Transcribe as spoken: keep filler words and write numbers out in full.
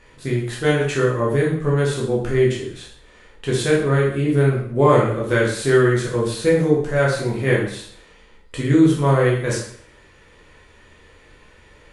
the expenditure of impermissible pages, to set right even one of that series of single passing hints, to use my